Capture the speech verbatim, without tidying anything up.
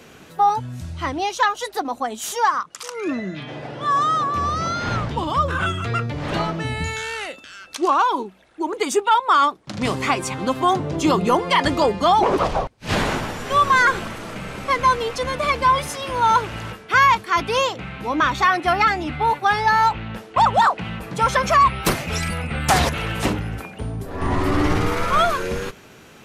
风，海面上是怎么回事啊？嗯。啊！救命！哇哦，我们得去帮忙。没有太强的风，只有勇敢的狗狗。诺玛，看到您真的太高兴了。嗨，卡蒂，我马上就让你不昏喽。哇哇！救生车。